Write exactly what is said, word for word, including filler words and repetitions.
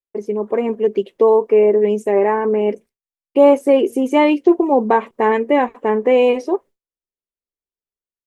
sino por ejemplo TikTokers o Instagramers, que se, sí se ha visto como bastante, bastante eso.